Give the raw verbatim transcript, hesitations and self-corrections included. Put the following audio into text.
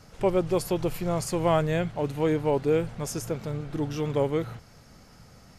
Powiat dostał dofinansowanie od wojewody na system ten dróg rządowych.